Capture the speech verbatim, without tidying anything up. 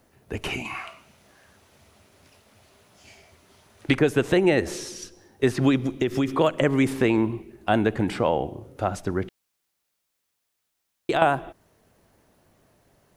the King. Because the thing is, is we've, if we've got everything under control, Pastor Richard, we are